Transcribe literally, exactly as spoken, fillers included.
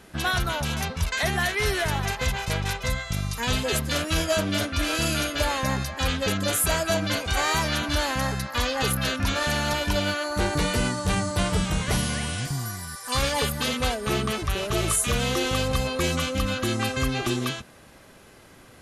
Mano, en la vida han destruido mi vida, han destrozado mi alma, han lastimado, han lastimado mi corazón.